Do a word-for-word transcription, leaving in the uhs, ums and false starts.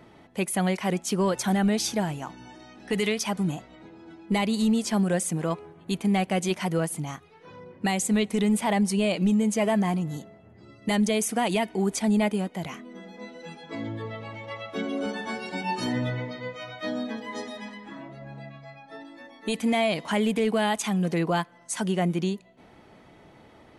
백성을 가르치고 전함을 싫어하여 그들을 잡음에 날이 이미 저물었으므로 이튿날까지 가두었으나 말씀을 들은 사람 중에 믿는 자가 많으니 남자의 수가 약 오천이나 되었더라. 이튿날 관리들과 장로들과 서기관들이